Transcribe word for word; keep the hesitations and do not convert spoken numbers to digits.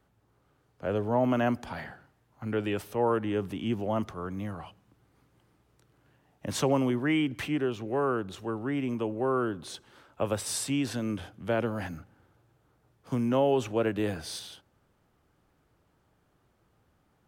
by the Roman Empire under the authority of the evil emperor Nero. And so when we read Peter's words, we're reading the words of a seasoned veteran who knows what it is